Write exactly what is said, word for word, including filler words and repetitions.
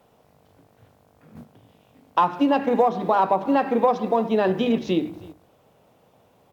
Αυτήν ακριβώς, λοιπόν, από αυτήν ακριβώς λοιπόν την αντίληψη